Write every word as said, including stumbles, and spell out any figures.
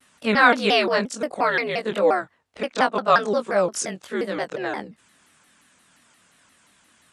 Thénardier went to the corner near the door, picked up a bundle of ropes and threw them at the men.